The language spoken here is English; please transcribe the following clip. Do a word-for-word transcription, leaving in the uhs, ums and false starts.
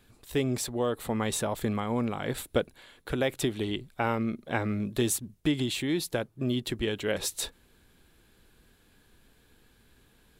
things work for myself in my own life, but collectively, um, um, there's big issues that need to be addressed.